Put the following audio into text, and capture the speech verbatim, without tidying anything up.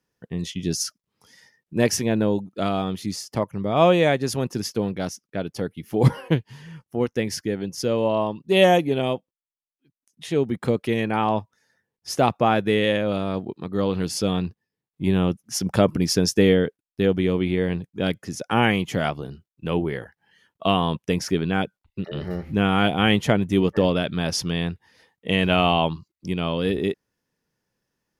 And she just, next thing I know, um, she's talking about, oh yeah, I just went to the store and got got a turkey for for Thanksgiving. So um, yeah, you know, she'll be cooking. I'll stop by there uh, with my girl and her son. You know, some company since they're they'll be over here, and like, cause I ain't traveling nowhere. Um, Thanksgiving, not mm-hmm. no, I, I ain't trying to deal with all that mess, man. And um, you know, it, it